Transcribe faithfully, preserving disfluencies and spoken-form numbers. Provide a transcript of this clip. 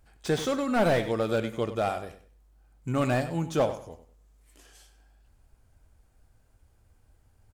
C'è solo una regola da ricordare: non è un gioco.